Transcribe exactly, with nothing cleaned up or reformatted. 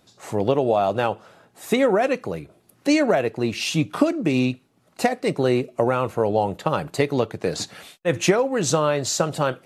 for a little while. Now, theoretically, theoretically, she could be technically around for a long time. Take a look at this. If Joe resigns sometime